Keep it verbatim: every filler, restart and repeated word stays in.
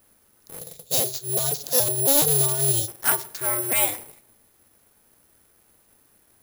It was a warm morning after rain.